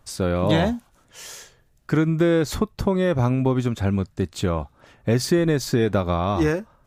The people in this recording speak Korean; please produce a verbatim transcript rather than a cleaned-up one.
있어요. 예? 그런데 소통의 방법이 좀 잘못됐죠. 에스엔에스에다가 예?